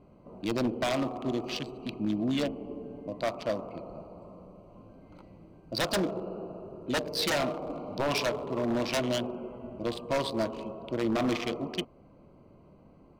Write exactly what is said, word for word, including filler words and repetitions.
Jeden Pan, który wszystkich miłuje, otacza opieką. Zatem lekcja Boża, którą możemy rozpoznać i której mamy się uczyć,